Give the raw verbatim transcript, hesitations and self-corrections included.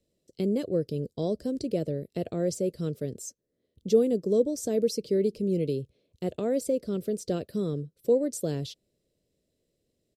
and networking all come together at R S A Conference. Join a global cybersecurity community at rsconference.com forward slash